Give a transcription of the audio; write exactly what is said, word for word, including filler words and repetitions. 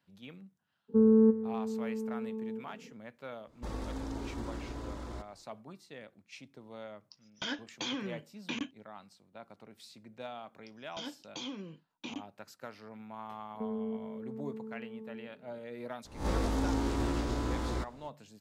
Гимн своей страны перед матчем — это, ну, это очень большое событие, учитывая, в общем, патриотизм иранцев, да, который всегда проявлялся, а, так скажем, а, любое поколение итали... иранских все равно отождествляется